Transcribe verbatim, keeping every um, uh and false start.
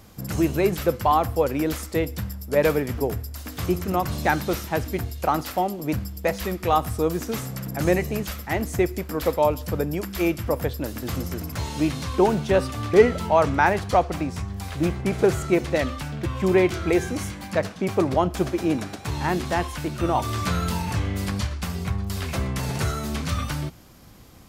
We raise the bar for real estate wherever we go. Equinox campus has been transformed with best-in-class services, amenities and safety protocols for the new age professional businesses. We don't just build or manage properties, we peoplescape them to curate places that people want to be in, and that's Equinox.